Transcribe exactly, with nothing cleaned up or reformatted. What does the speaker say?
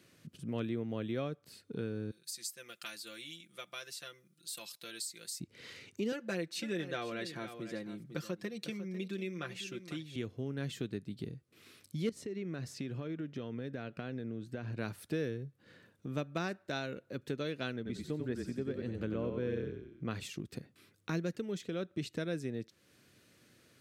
مالی و مالیات، سیستم قضایی و بعدش هم ساختار سیاسی. اینا رو برای چی داریم دربارش حرف میزنیم؟ به خاطر اینکه میدونیم مشروطه یهو نشده دیگه. یه سری مسیرهایی رو جامعه در قرن نوزدهم رفته و بعد در ابتدای قرن بیستم رسیده به انقلاب مشروطه. البته مشکلات بیشتر از اینه.